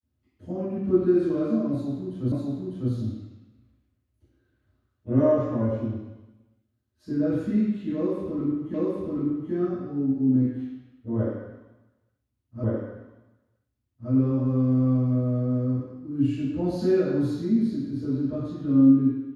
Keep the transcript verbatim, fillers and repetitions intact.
Prends une hypothèse au hasard, on s'en fout, de toute façon. De toute façon. Voilà, je prends la fille. C'est la fille qui offre le bouquin, offre le bouquin au, au mec. Ouais. Ouais. Alors, euh, je pensais aussi, c'était, ça faisait partie d'un de mes